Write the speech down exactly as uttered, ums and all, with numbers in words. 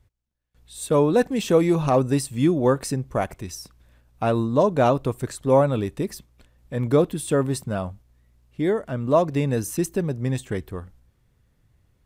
So let me show you how this view works in practice. I'll log out of Explore Analytics and go to ServiceNow. Here I'm logged in as System Administrator.